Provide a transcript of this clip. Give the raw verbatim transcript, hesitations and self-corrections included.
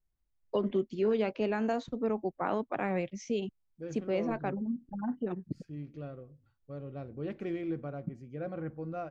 con tu tío, ya que él anda súper ocupado para ver si, si Eso es lo puede sacar otro. un espacio. Sí, claro. Bueno, dale, voy a escribirle para que siquiera me responda